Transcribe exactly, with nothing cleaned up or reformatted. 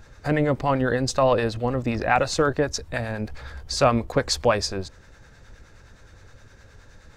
depending upon your install, is one of these A T A circuits and some quick splices.